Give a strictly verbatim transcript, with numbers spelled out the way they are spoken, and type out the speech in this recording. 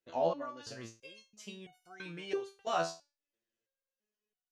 all of our listeners eighteen free meals plus